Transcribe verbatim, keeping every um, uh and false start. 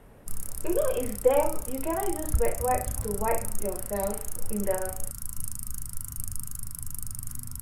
You know, it's damn. You cannot use wet wipes to wipe yourself in the